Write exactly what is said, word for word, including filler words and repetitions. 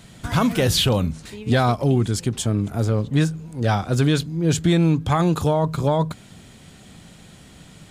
Pumpgas schon. Ja, oh, das gibt's schon. Also wir, ja, also wir, wir spielen Punk, Rock, Rock.